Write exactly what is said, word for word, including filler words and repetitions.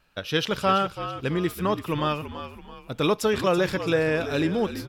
שיש לך למי לפנות, כלומר, אתה לא צריך ללכת לאלימות.